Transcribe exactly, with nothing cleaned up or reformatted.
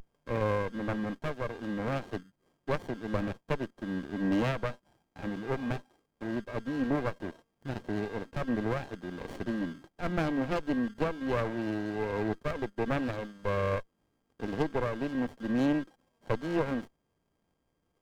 من المنتظر ان واحد يصل الى مرتبه النيابه عن الامه ويبقى دي لغته في القرن الواحد والعشرين. اما ان يهاجم الجاليه ويطالب بمنع الهجره للمسلمين فدي